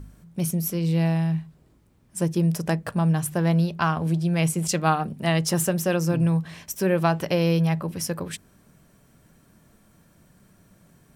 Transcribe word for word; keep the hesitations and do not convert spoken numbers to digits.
myslím si, že zatím to tak mám nastavený a uvidíme, jestli třeba časem se rozhodnu studovat i nějakou vysokou školu.